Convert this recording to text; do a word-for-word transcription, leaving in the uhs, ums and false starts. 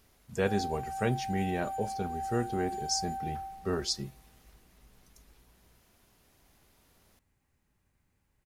That is why the French media often refer to it as simply Bercy.